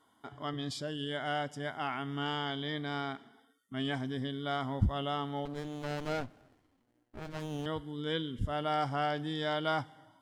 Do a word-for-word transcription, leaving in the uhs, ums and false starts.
ومن سيئات أعمالنا من يهده الله فلا مضل له ومن يضلل فلا هادي له